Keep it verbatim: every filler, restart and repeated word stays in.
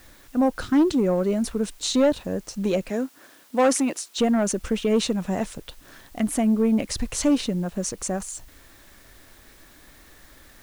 A more kindly audience would have cheered her to the echo, voicing its generous appreciation of her effort and sanguine expectation of her success.